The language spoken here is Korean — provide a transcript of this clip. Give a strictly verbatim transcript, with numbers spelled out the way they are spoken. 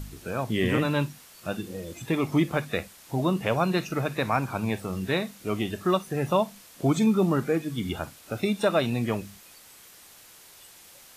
있어요. 예. 기존에는 주택을 구입할 때 혹은 대환대출을 할 때만 가능했었는데 여기 이제 플러스해서 보증금을 빼주기 위한, 그러니까 세입자가 있는 경우